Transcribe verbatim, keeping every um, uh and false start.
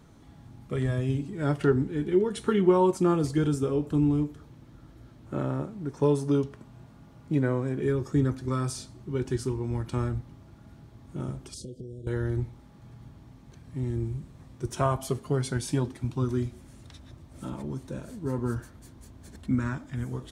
But yeah, you, after it, it works pretty well. It's not as good as the open loop. Uh, the closed loop, you know, it, it'll clean up the glass, but it takes a little bit more time uh, to cycle that air in. And the tops, of course, are sealed completely uh, with that rubber mat, and it works